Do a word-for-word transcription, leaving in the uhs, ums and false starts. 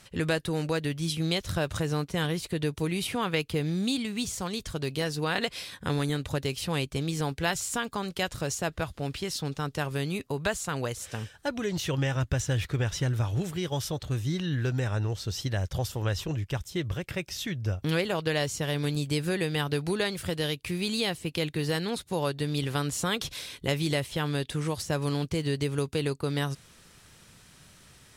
Le bateau en bois de dix-huit mètres présentait un risque de pollution avec mille huit cents litres de gasoil. Un moyen de protection a été mis en place. cinquante-quatre sapeurs-pompiers sont intervenus au bassin ouest. À Boulogne-sur-Mer, un passage commercial va rouvrir en centre-ville. Le maire annonce aussi la transformation du quartier Brecrec Sud. Oui, lors de la cérémonie des vœux, le maire de Boulogne, Frédéric Cuvillier, a fait quelques annonces pour deux mille vingt-cinq. La ville affirme toujours sa volonté de développer le commerce